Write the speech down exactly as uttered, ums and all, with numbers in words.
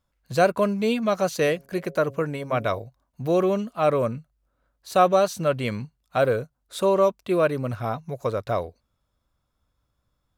झारखंडनि माखासे क्रिकेटारफोरनि मादाव बरुण आरोन, शाहबाज नदीम आरो सौरभ तिवारीमोनहा मख'जाथाव।